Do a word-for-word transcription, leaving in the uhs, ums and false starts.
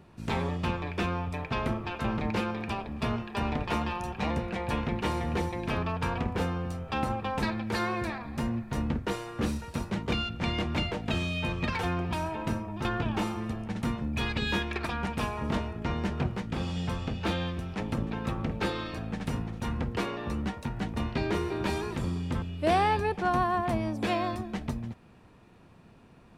Everybody's been